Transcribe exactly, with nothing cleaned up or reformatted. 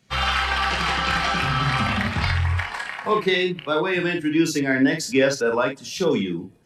Okay, by way of introducing our next guest, I'd like to show you